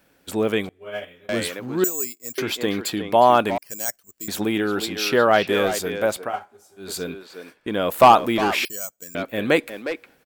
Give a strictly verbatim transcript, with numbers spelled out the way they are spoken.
living way. It was, it was really interesting, interesting to bond and connect with these leaders and share ideas and best practices and, you know, thought leadership and, and make, and make